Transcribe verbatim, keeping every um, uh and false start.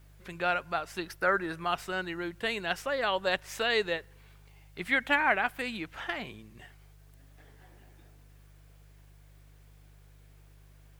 and got up about six thirty as my Sunday routine. I say all that to say that if you're tired, I feel your pain.